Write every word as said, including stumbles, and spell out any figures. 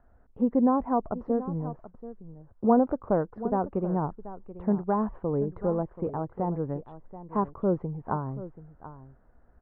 He could not help observing this. One of the clerks, without getting up, turned wrathfully to Alexey Alexandrovitch, half closing his eyes.